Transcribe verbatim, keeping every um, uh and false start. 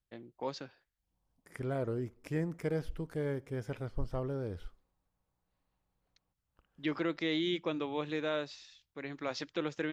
en cosas. Claro, ¿y quién crees tú que, que es el responsable de eso? Yo creo que ahí cuando vos le das, por ejemplo, acepto los términos